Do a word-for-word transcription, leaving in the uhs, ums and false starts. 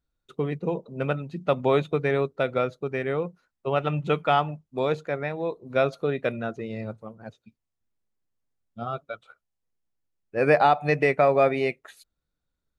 को भी तो मतलब जितना बॉयज को दे रहे हो उतना गर्ल्स को दे रहे हो, तो मतलब जो काम बॉयज कर रहे हैं वो गर्ल्स को भी करना चाहिए, मतलब ऐसे। हाँ कर, जैसे आपने देखा होगा अभी एक